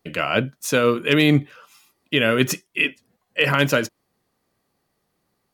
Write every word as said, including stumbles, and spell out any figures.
my God. So, I mean, you know, it's, it, hindsight's